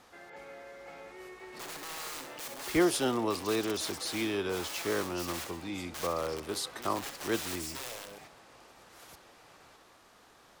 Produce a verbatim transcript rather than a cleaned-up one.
Pearson was later succeeded as chairman of the league by Viscount Ridley.